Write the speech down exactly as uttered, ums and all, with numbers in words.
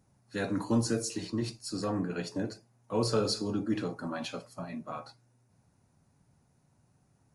werden grundsätzlich nicht zusammengerechnet, außer es wurde Gütergemeinschaft vereinbart.